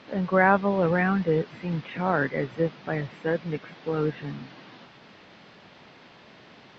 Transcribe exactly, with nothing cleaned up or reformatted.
and gravel around it seemed charred as if by a sudden explosion.